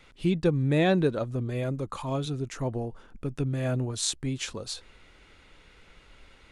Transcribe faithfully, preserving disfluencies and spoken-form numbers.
He demanded of the man the cause of the trouble, but the man was speechless.